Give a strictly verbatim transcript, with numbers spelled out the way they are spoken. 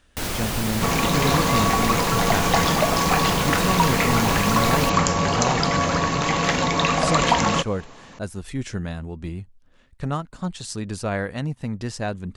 Gentlemen, it was written in this passage, "The tongue within the knowledge of such, in short, as the future man will be, cannot consciously desire anything disadvantageous